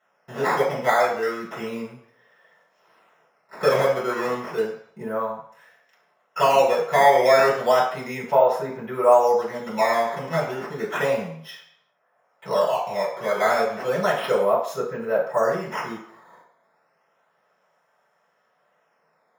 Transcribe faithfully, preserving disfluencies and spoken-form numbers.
just getting tired of their routine. Go home to their rooms to, you know, call the call the wires and watch T V and fall asleep and do it all over again tomorrow. Sometimes they just need a change to our, our to our lives. And so they might show up, slip into that party and see